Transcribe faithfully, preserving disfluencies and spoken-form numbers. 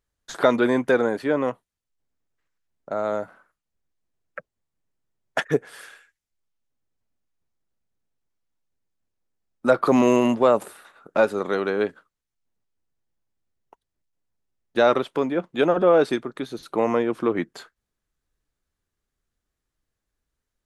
Buscando en internet, ¿sí o no? Ah, la Commonwealth. Ah, eso es re breve. ¿Ya respondió? Yo no lo voy a decir porque eso es como medio flojito.